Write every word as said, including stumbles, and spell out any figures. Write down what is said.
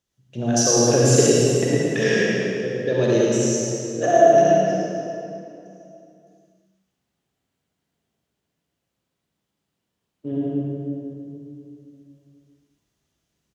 Que não é só o francês, que é Marias. Hum.